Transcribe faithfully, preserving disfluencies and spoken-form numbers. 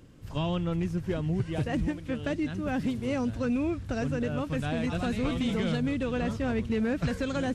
Frauen noch nicht so viel am Hut. Ça ne peut pas du tout arriver entre nous, très honnêtement, parce que les trois autres, ils n'ont jamais eu de relation avec les meufs. La seule relation